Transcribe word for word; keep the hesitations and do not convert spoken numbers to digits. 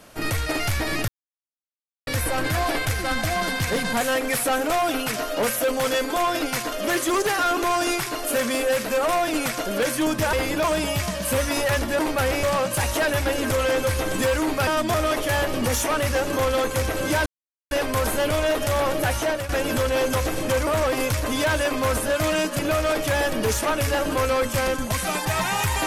ای پلنگ صحرایی آسمون مایی وجود امایی سوی ادعایی وجود ایلایی سوی ادعایی تکل میدونه درو ملاکن نشوانی دم ملاکن یل مزنون دو تکل میدونه دروی یل مزنون دیلاناکن نشوانی دم ملاکن